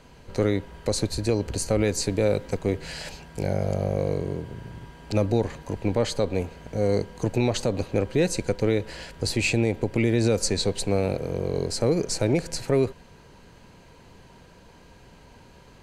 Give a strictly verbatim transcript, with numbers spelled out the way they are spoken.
Который, по сути дела, представляет себя такой э, набор крупномасштабный, э, крупномасштабных мероприятий, которые посвящены популяризации, собственно, э, самих цифровых